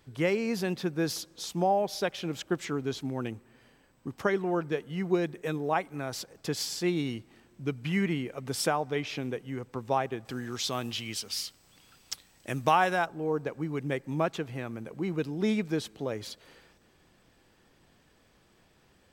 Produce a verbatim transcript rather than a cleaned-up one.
gaze into this small section of Scripture this morning. We pray, Lord, that you would enlighten us to see the beauty of the salvation that you have provided through your Son, Jesus. And by that, Lord, that we would make much of him and that we would leave this place